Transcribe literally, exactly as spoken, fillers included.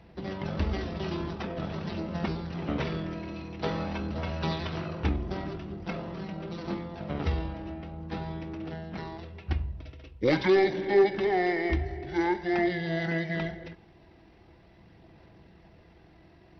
Ocakta